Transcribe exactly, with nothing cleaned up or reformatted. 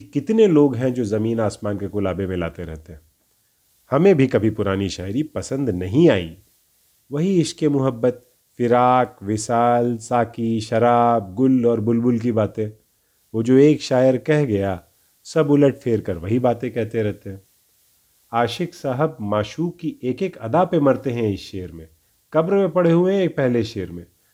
کتنے لوگ ہیں جو زمین آسمان کے کلابے میں لاتے رہتے ہیں. ہمیں بھی کبھی پرانی شاعری پسند نہیں آئی. وہی عشق محبت، فراق، وصال، ساقی، شراب، گل اور بلبل کی باتیں. وہ جو ایک شاعر کہہ گیا سب الٹ پھیر کر وہی باتیں کہتے رہتے ہیں. عاشق صاحب معشوق کی ایک ایک ادا پہ مرتے ہیں اس شعر میں. قبر میں پڑے ہوئے ہیں ایک پہلے شعر میں.